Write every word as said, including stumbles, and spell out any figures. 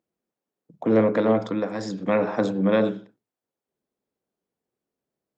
كل ما أكلمك تقول لي حاسس بملل حاسس بملل.